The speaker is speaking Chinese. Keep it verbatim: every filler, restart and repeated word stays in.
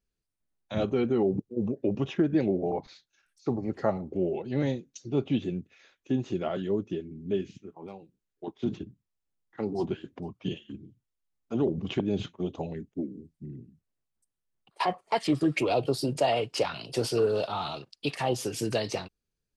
啊，对对，我我不我不确定我是不是看过，因为这剧情听起来有点类似，好像我之前看过的一部电影，但是我不确定是不是同一部。嗯，它它其实主要就是在讲，就是啊、呃一开始是在讲